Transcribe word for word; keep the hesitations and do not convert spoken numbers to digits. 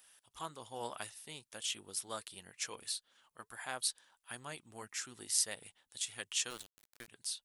Upon the whole, I think that she was lucky in her choice, or perhaps I might more truly say that she had chosen prudence.